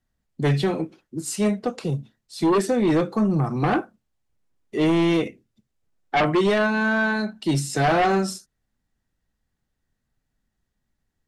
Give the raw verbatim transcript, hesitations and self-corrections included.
De hecho, siento que si hubiese vivido con mamá, eh, habría quizás